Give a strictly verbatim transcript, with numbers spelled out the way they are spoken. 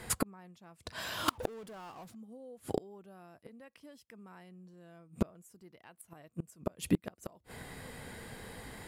Gemeinschaft oder auf dem Hof oder in der Kirchgemeinde. Bei uns zu D D R-Zeiten zum Beispiel gab es auch